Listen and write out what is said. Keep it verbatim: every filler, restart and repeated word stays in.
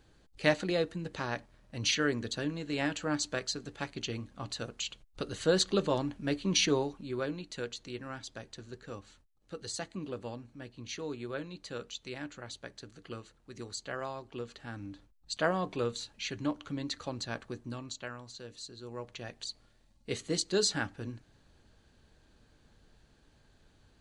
Carefully open the pack, ensuring that only the outer aspects of the packaging are touched. Put the first glove on, making sure you only touch the inner aspect of the cuff. Put the second glove on, making sure you only touch the outer aspect of the glove with your sterile gloved hand. Sterile gloves should not come into contact with non-sterile surfaces or objects. If this does happen,